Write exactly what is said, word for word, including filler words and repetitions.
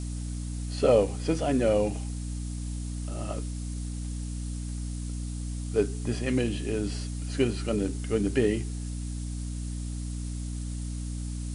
So, since I know uh, that this image is as good as it's going to, going to be,